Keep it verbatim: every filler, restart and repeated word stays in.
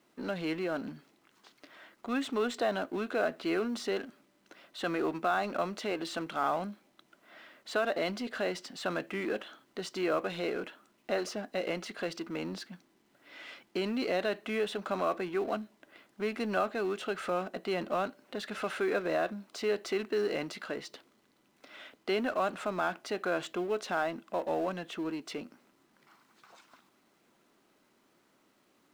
og Helligånden. Guds modstander udgør djævlen selv, som i åbenbaringen omtales som dragen. Så er der Antikrist, som er dyret, der stiger op af havet, altså er Antikrist et menneske. Endelig er der et dyr, som kommer op af jorden, hvilket nok er udtryk for, at det er en ånd, der skal forføre verden til at tilbede Antikrist. Denne ånd får magt til at gøre store tegn og overnaturlige ting.